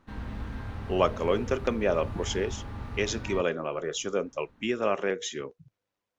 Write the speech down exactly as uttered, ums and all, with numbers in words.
La calor intercanviada al procés és equivalent a la variació d'entalpia de la reacció.